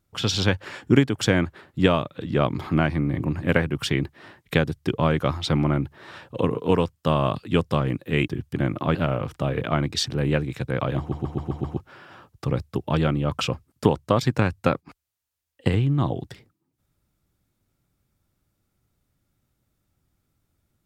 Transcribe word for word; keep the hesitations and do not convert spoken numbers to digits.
se yritykseen ja, ja näihin niin kuin erehdyksiin käytetty aika semmoinen odottaa jotain ei-tyyppinen aja, tai ainakin silleen jälkikäteen ajan huhuhuhuhu todettu ajanjakso tuottaa sitä, että ei nauti.